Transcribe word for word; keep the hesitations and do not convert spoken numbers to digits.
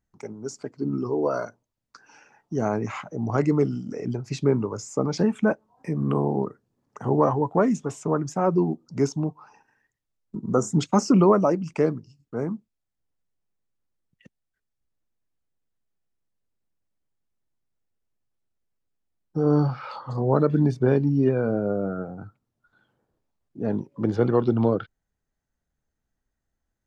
كان الناس فاكرين اللي هو يعني المهاجم اللي مفيش منه، بس انا شايف لا، انه هو هو كويس، بس هو اللي مساعده جسمه، بس مش حاسه اللي هو اللعيب الكامل، فاهم؟ آه، هو انا بالنسبه لي آه، يعني بالنسبه لي برضو نيمار.